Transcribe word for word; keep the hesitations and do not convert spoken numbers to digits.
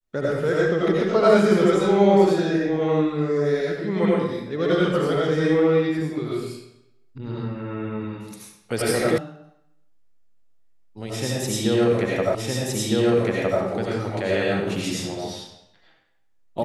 Perfecto. ¿Qué te parece si lo hacemos eh, con eh, Rick y Morty? Hay varios personajes ahí muy distintos. Mm, pues creo que muy sencillo porque, ta- muy sencillo porque tampoco es como que haya muchísimos.